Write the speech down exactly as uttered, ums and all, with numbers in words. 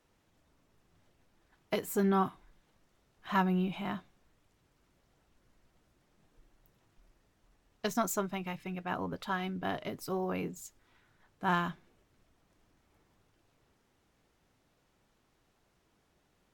It's the not having you here. It's not something I think about all the time, but it's always there.